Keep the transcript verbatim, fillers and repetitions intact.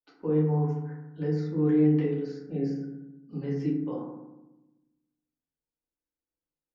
Poem of Les Orientales is Mazeppa.